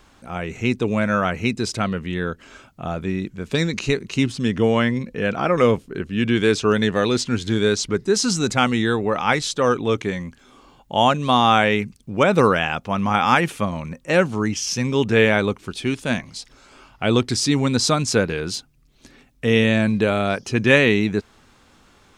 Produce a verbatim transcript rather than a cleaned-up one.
I hate the winter. I hate this time of year. Uh, the the thing that ke- keeps me going, and I don't know if, if you do this or any of our listeners do this, but this is the time of year where I start looking on my weather app on my iPhone. Every single day I look for two things. I look to see when the sunset is, and uh, today the